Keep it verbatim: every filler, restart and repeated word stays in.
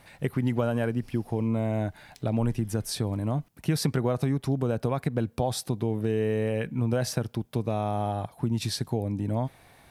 e quindi guadagnare di più con eh, la monetizzazione, no? Che io ho sempre guardato YouTube, ho detto va che bel posto dove non deve essere tutto da quindici secondi, no?